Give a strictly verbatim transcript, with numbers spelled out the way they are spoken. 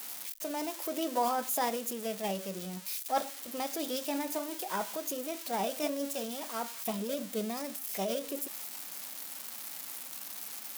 तो मैंने खुद ही बहुत सारी चीज़ें ट्राई करी हैं। और मैं तो ये कहना चाहूँगी कि आपको चीज़ें ट्राई करनी चाहिए। आप पहले बिना गए किसी